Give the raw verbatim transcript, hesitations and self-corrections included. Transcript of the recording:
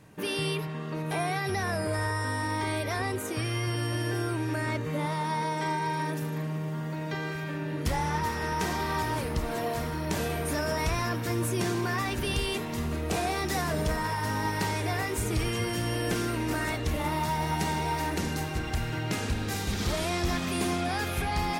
Feet and a light unto my path. Thy word is a lamp unto my feet and a light unto my path. When I feel afraid,